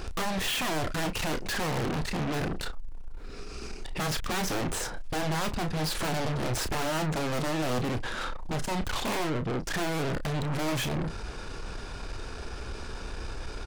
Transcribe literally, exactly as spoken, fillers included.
I'm sure I can't tell what he meant. His presence and that of his friend inspired the little lady with intolerable terror and aversion.